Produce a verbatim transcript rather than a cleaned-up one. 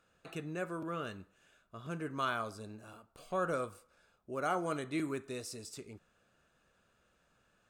I could never run one hundred miles, and uh, part of what I want to do with this is to